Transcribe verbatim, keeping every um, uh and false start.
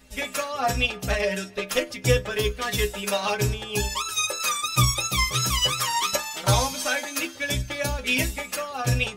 कारनी पैर उत्ते खिच के ब्रेकां छेती मारनी रॉन्ग साइड निकल के आ गई अगे कारनी